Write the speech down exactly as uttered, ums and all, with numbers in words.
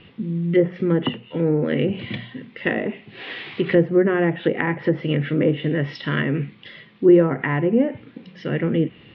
this much only. Okay, because we're not actually accessing information this time. We are adding it, so I don't need